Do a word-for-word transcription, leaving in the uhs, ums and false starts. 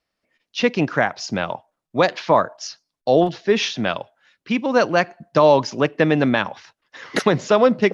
chicken crap smell, wet farts, old fish smell, people that let dogs lick them in the mouth. When someone picks